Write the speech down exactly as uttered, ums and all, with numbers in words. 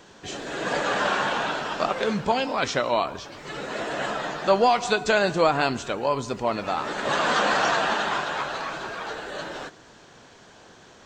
Fucking pointless it was. The watch that turned into a hamster, what was the point of that?